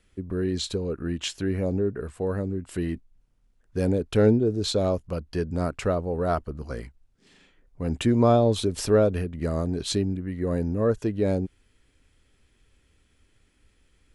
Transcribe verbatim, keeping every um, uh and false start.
We breezed till it reached three hundred or four hundred feet. Then it turned to the south but did not travel rapidly. When two miles of thread had gone, it seemed to be going north again.